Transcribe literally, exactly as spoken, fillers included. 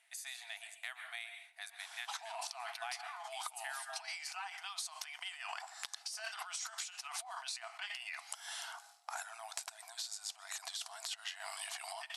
decision that he's ever made has been detrimental. Like, he's terrible. Please, I know something immediately. Send the prescription to the pharmacy. I'm begging you. I don't know what the diagnosis is, but I can do spine surgery on you if you want.